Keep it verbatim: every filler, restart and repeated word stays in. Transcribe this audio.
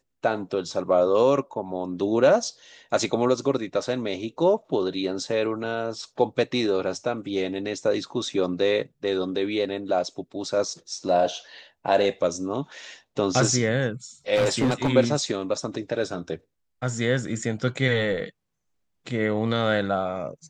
tanto El Salvador como Honduras, así como los gorditas en México, podrían ser unas competidoras también en esta discusión de, de dónde vienen las pupusas slash arepas, ¿no? Así Entonces, es, es así una es, y conversación bastante interesante. así es, y siento que, que una de las